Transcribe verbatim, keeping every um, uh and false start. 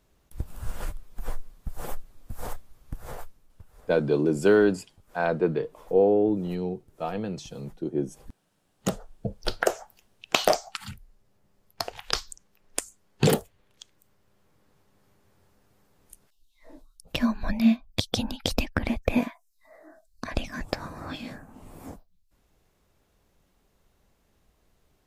that the lizards added a whole new dimension to his今日もね、聞きに来てくれてありがとう。